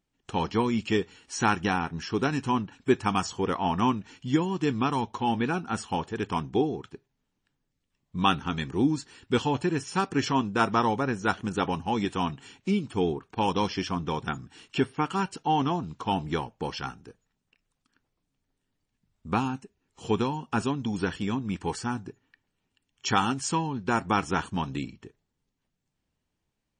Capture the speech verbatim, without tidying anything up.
تا جایی که سرگرم شدنتان به تمسخر آنان یاد مرا کاملا از خاطرتان برد. من هم امروز به خاطر صبرشان در برابر زخم زبانهایتان اینطور پاداششان دادم که فقط آنان کامیاب باشند. بعد خدا از آن دوزخیان میپرسد: چند سال در برزخ ماندید؟